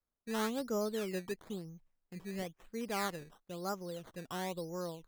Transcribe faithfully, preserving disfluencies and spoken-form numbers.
Long ago there lived a king, and he had three daughters, the loveliest in all the world.